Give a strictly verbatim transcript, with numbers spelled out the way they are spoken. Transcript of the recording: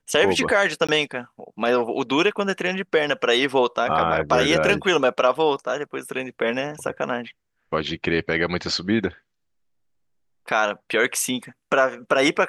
Serve de Oba. cardio também, cara. Mas o, o duro é quando é treino de perna. Pra ir e voltar, Ah, é acabar. Pra ir é verdade. tranquilo, mas pra voltar depois do treino de perna é sacanagem. Pode crer, pega muita subida? Cara, pior que sim, cara. Pra, pra ir pra